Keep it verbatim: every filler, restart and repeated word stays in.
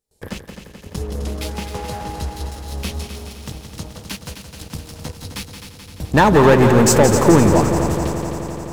Now we're ready to install the cooling block.